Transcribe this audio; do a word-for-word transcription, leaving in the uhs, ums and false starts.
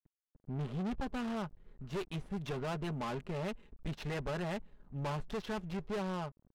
मिगी नहीं पता हा जे इस जगह दे मालकै पिछले ब'रै मास्टर शेफ जित्तेआ हा।